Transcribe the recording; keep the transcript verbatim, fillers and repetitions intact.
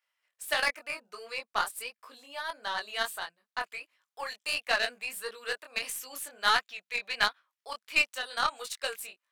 ਸੜਕ ਦੇ ਦੋਵੇਂ ਪਾਸੇ ਖੁੱਲ੍ਹੀਆਂ ਨਾਲੀਆਂ ਸਨ ਅਤੇ ਉਲਟੀ ਕਰਨ ਦੀ ਜ਼ਰੂਰਤ ਮਹਿਸੂਸ ਨਾ ਕੀਤੇ ਬਿਨਾਂ ਉੱਥੇ ਚੱਲਣਾ ਮੁਸ਼ਕਲ ਸੀ।